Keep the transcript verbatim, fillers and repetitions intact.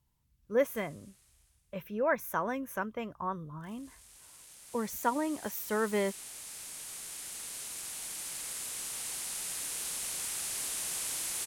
Listen, if you are selling something online or selling a service,